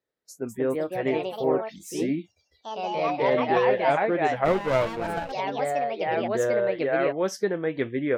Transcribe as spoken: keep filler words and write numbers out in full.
the build heading for P C. And, and, and uh, I, I, I upgraded hard drive. Yeah, I was gonna make a video. I was gonna make a video.